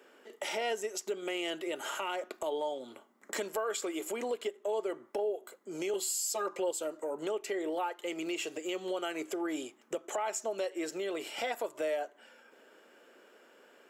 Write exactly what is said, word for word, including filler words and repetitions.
has its demand in hype alone. Conversely, if we look at other bulk mil surplus or, or military-like ammunition, the M one ninety-three, the pricing on that is nearly half of that